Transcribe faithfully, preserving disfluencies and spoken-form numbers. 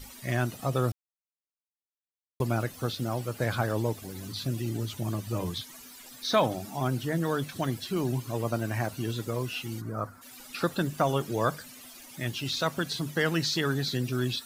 and other diplomatic personnel that they hire locally, and Cindy was one of those. So on January twenty-second, eleven and a half years ago, she uh, tripped and fell at work, and she suffered some fairly serious injuries